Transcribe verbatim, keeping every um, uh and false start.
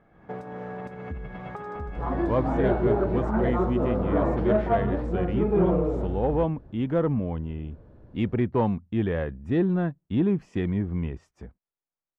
Во всяких воспроизведениях совершается ритмом, словом и гармонией, и притом или отдельно, или всеми вместе.